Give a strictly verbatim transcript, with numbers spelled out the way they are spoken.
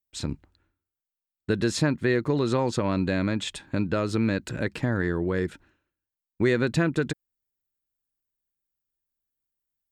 The descent vehicle is also undamaged and does emit a carrier wave. We have attempted to